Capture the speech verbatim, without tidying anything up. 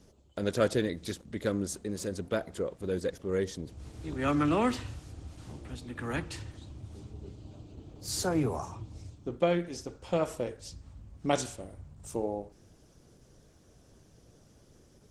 and the Titanic just becomes, in a sense, a backdrop for those explorations. Here we are, my lord. All presently correct. So you are. The boat is the perfect metaphor for